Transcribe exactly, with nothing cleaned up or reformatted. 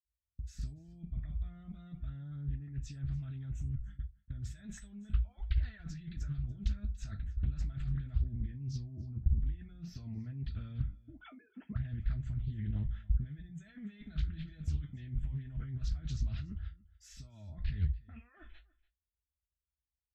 So, wir nehmen jetzt hier einfach mal den ganzen ähm, Sandstone mit. Okay, also hier geht es einfach nur runter. Zack. Dann lassen wir einfach wieder nach oben gehen. So, ohne Probleme. So, Moment. Äh, ja, wir kamen von hier, genau. Und wenn wir denselben Weg natürlich wieder zurücknehmen, bevor wir noch irgendwas Falsches machen. So, okay.